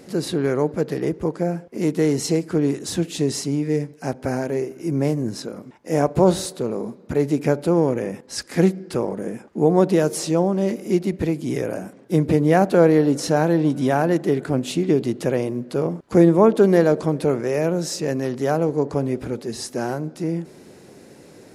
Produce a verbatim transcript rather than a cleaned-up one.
sull'Europa dell'epoca e dei secoli successivi appare immenso. È apostolo, predicatore, scrittore, uomo di azione e di preghiera, impegnato a realizzare l'ideale del Concilio di Trento, coinvolto nella controversia e nel dialogo con i protestanti,